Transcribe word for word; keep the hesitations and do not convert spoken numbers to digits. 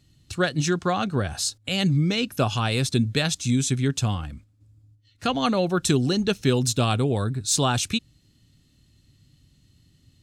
threatens your progress, and make the highest and best use of your time. Come on over to linda fields dot org slash